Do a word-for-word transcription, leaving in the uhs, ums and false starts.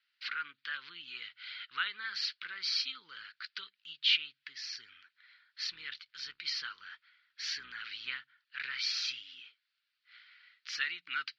Фронтовые. Война спросила, кто и чей ты сын. Смерть записала: сыновья России. Царит над